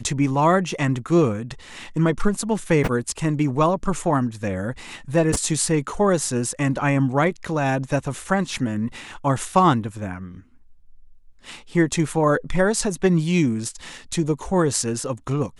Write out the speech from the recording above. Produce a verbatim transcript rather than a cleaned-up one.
to be large and good, and my principal favorites can be well performed there, that is to say choruses, and I am right glad that the Frenchmen are fond of them. Heretofore Paris has been used to the choruses of Gluck.